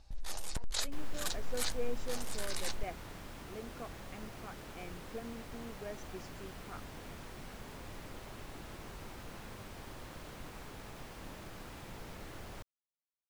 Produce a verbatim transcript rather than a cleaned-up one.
Singapore Association for the Deaf, Lengkok Empat and Clementi West Distripark.